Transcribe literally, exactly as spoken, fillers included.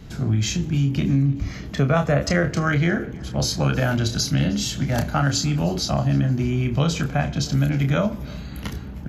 So we should be getting to about that territory here. So I'll slow it down just a smidge. We got Connor Siebold, saw him in the blister pack just a minute ago.